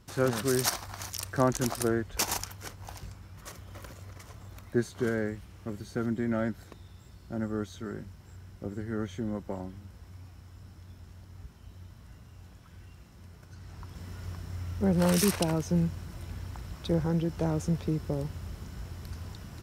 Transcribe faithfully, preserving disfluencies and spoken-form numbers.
As we contemplate this day of the seventy-ninth anniversary of the Hiroshima bomb, where ninety thousand to one hundred thousand people